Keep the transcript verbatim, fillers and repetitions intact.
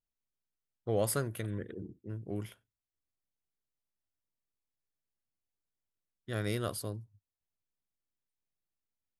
هو اصلا كان نقول يعني ايه نقصان؟